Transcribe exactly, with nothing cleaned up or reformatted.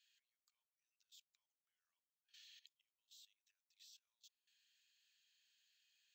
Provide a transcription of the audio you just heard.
There you go. In this bone marrow, you will see that the cells